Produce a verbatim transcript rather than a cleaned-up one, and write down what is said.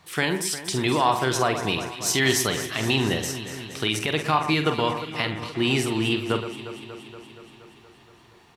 Friends, to new authors like me, seriously, I mean this. Please get a copy of the book, and please leave the